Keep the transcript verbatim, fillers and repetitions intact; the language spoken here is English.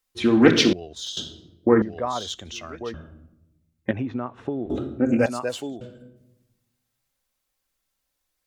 your rituals where your God is concerned. And He's not fooled. He's that's, not that's fooled.